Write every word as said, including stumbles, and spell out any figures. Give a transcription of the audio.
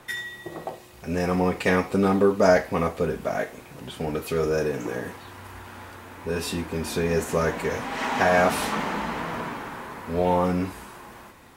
And then I'm going to count the number back when I put it back. I just wanted to throw that in there. This you can see it's like a half, one,